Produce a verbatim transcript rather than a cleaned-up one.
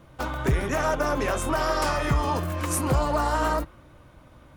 Ты рядом, я знаю, снова.